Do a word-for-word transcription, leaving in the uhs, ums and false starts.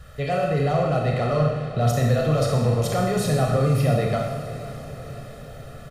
Llegada de la ola de calor, las temperaturas con pocos cambios en la provincia de Cádiz.